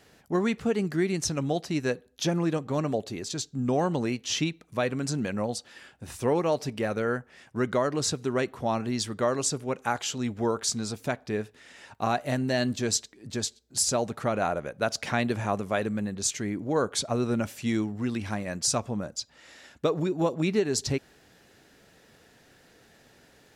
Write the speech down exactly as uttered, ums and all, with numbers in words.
where we put ingredients in a multi that generally don't go in a multi. It's just normally cheap vitamins and minerals, throw it all together, regardless of the right quantities, regardless of what actually works and is effective, uh, and then just, just sell the crud out of it. That's kind of how the vitamin industry works, other than a few really high-end supplements. But we, what we did is take